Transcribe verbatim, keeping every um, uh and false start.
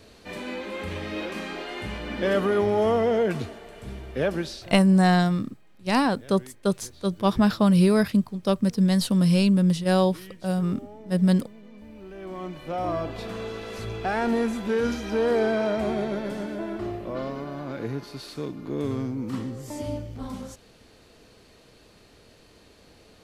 Every word, every... En um, ja, dat, dat, dat bracht mij gewoon heel erg in contact met de mensen om me heen, met mezelf, um, met mijn... And is this there? Oh, it's so good.